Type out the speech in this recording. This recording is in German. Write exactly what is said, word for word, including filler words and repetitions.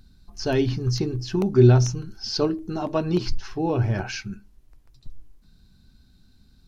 Farbzeichen sind zugelassen, sollten aber nicht vorherrschen.